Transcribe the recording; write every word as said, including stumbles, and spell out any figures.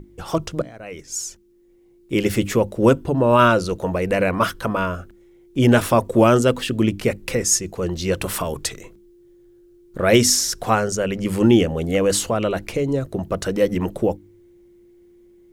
Hotuba ya rais ilifichua kuwepo mawazo kwamba idara ya mahakama inafaa kuanza kushughulikia kesi kwa njia tofauti. Rais kwanza alijivunia mwenyewe swala la Kenya kumpata jaji mkuu